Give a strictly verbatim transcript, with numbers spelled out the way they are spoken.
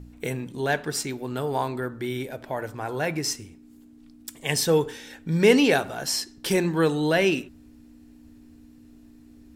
and leprosy will no longer be a part of my legacy. And so many of us can relate